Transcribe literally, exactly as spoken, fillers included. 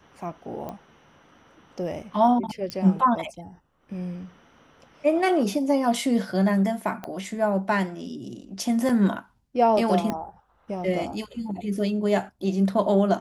法国，对，哦，就去了这两个很棒哎。国家。嗯，哎，那你现在要去荷兰跟法国需要办理签证吗？要的，因为我听，对，要的。因为因为我听说英国要已经脱欧了。